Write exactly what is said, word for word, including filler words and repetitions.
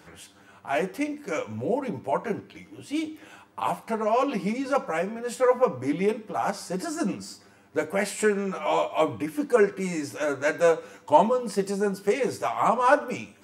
I think uh, more importantly, you see, after all, he is a Prime Minister of a billion plus citizens. The question of, of difficulties uh, that the common citizens face, the Aam Aadmi,